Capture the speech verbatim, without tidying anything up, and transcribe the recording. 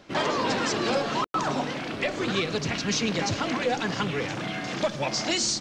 Every year, the tax machine gets hungrier and hungrier. But what's this?